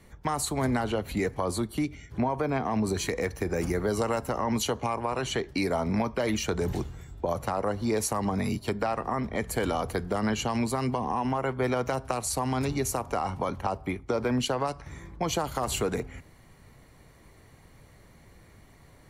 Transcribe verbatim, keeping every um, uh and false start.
معصوم نجفی پازوکی معاون آموزش ابتدایی وزارت آموزش و پرورش ایران مدعی شده بود با طراحی سامانه‌ای که در آن اطلاعات دانش آموزان با آمار ولادت در سامانه ثبت احوال تطبیق داده می شود مشخص شده